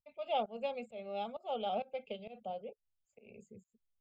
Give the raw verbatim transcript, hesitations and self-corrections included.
tiempo llevamos de amistad y no habíamos hablado de pequeño detalle. Sí, sí, sí.